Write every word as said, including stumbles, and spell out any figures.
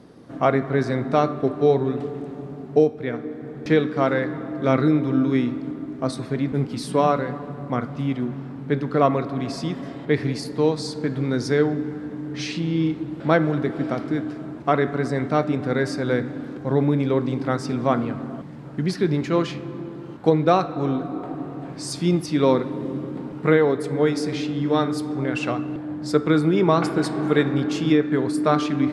a reprezentat poporul Oprea, cel care, la rândul lui, a suferit închisoare, martiriu, pentru că l-a mărturisit pe Hristos, pe Dumnezeu și, mai mult decât atât, a reprezentat interesele românilor din Transilvania. Iubiți credincioși, condacul Sfinților preoți Moise și Ioan spune așa: să prăznuim astăzi cu vrednicie pe ostașii lui